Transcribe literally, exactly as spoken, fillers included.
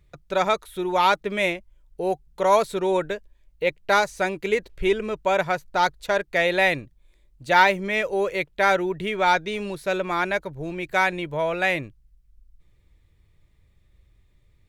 सत्रहक शुरुआतमे ओ 'क्रॉसरोड' एकटा सङ्कलित फिल्म पर हस्ताक्षर कयलनि जाहिमे ओ एकटा रूढ़िवादी मुसलमानक भूमिका निभओलनि।